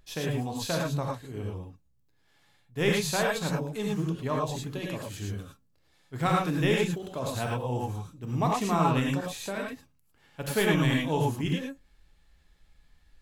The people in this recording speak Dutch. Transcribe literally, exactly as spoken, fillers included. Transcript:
zevenhonderdzesentachtig euro. Deze cijfers hebben ook invloed op jou als hypotheekadviseur. We gaan het in deze podcast hebben over de maximale leningcapaciteit, het fenomeen overbieden,